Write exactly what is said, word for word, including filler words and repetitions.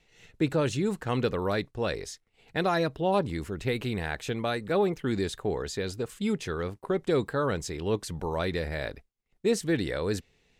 because you've come to the right place, and I applaud you for taking action by going through this course as the future of cryptocurrency looks bright ahead. This video is